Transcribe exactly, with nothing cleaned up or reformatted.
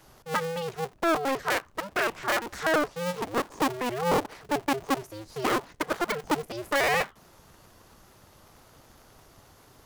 มันมีทุกตัวเลยค่ะตั้งแต่ทางเข้าที่เห็นว่าคนในรูปมันเป็นผมสีเขียวแต่ว่าเขาเป็นผมสีฟ้า